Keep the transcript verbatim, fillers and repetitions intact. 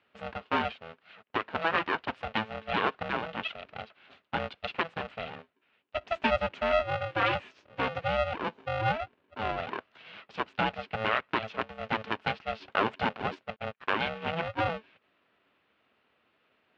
Da kann man halt auch trotzdem lesen, wie auch der Unterschied ist. Und ich kann es empfehlen. Gibt es denn so Typen, weiß, dann die auch Ruhe? Oh ja. Ich habe es deutlich gemerkt, weil ich hatte sie dann tatsächlich auf der Brust mit Krallen hängen.